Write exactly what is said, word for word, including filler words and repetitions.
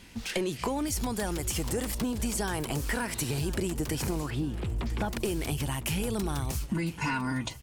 Een iconisch model met gedurfd nieuw design en krachtige hybride technologie. Stap in en geraak helemaal repowered.